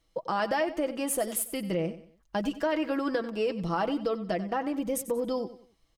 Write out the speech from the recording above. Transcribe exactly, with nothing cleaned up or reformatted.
ಆದಾಯ ತೆರಿಗೆ ಸಲ್ಲಿಸ್ದಿದ್ರೆ ಅಧಿಕಾರಿಗಳು ನಮ್ಗೆ ಭಾರಿ ದೊಡ್ಡ್ ದಂಡನೇ ವಿಧಿಸ್ಬಹುದು.